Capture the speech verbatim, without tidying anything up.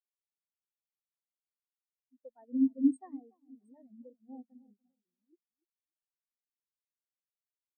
இப்போ பதினஞ்சு நிமிஷம் ஆயிடுச்சு. நல்லா வெந்திருக்கும். ஓப்பன் பண்ணி